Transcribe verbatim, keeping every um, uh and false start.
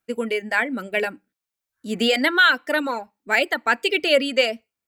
கொண்டிருந்தாள் மங்களம். இது என்னம்மா அக்கிரமம்? வயத்த பத்திக்கிட்டு எரியுதே.